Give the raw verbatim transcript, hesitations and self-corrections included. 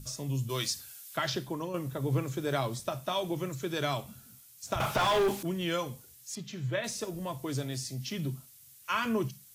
ação dos dois. Caixa Econômica, governo federal. Estatal, governo federal. Estatal, União. Se tivesse alguma coisa nesse sentido, a notícia